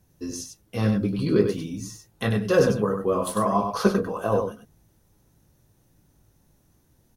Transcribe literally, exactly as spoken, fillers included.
ambiguities, and it doesn't work well for all clickable elements.